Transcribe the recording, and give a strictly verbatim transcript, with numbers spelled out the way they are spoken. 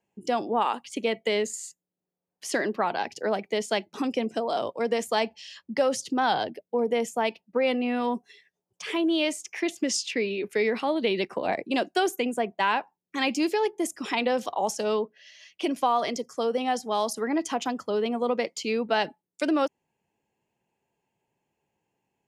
don't walk to get this certain product, or like this like pumpkin pillow, or this like ghost mug, or this like brand new tiniest Christmas tree for your holiday decor, you know, those things like that. And I do feel like this kind of also can fall into clothing as well. So we're going to touch on clothing a little bit too, but for the most